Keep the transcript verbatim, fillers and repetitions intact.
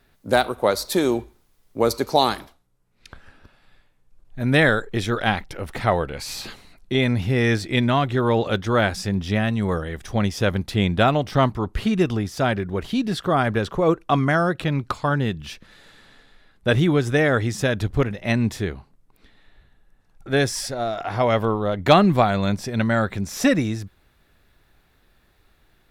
That request, too, was declined. And there is your act of cowardice. In his inaugural address in January of twenty seventeen, Donald Trump repeatedly cited what he described as, quote, American carnage, that he was there, he said, to put an end to. This, uh, however, uh, gun violence in American cities